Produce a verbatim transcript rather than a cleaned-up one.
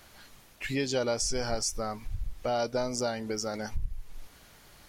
توی جلسه هستم. بعدا زنگ بزنه